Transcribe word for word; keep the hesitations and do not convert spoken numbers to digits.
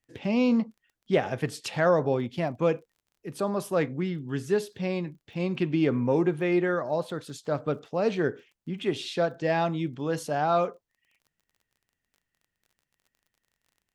Pain, yeah, if it's terrible, you can't, but it's almost like we resist pain. Pain can be a motivator, all sorts of stuff, but pleasure, you just shut down, you bliss out.